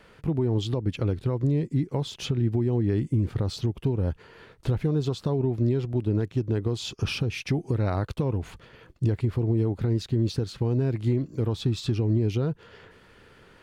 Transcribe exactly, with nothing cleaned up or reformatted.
Próbują zdobyć elektrownię i ostrzeliwują jej infrastrukturę. Trafiony został również budynek jednego z sześciu reaktorów. Jak informuje ukraińskie Ministerstwo Energii, rosyjscy żołnierze